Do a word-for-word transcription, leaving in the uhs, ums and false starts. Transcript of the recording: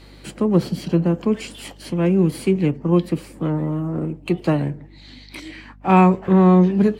чтобы сосредоточить свои усилия против э, Китая. А э,